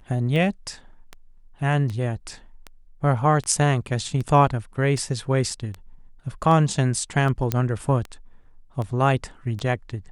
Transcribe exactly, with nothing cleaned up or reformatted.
And yet, and yet, her heart sank as she thought of graces wasted, of conscience trampled underfoot, of light rejected.